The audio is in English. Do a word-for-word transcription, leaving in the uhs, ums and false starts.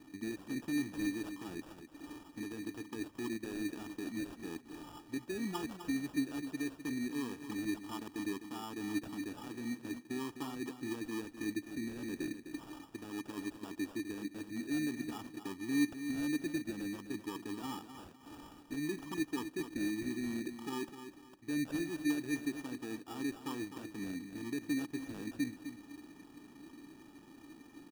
This is Jesus Christ. He is Exodus forty days after Easter. The day marks Jesus' exodus from the earth when he is caught up into a cloud and moves into heaven as glorified, resurrected humanity. The Bible tells us about this event at the end of the Gospel of Luke and at the beginning of the book of Acts. In Luke twenty-four fifty, we read, quote, Then Jesus led his disciples out as far as Bethany, and lifting up his hands, he